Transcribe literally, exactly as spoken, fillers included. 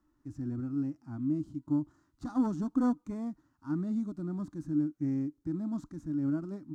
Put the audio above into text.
que celebrarle a México. Chavos, yo creo que a México tenemos que, cele- eh, tenemos que celebrarle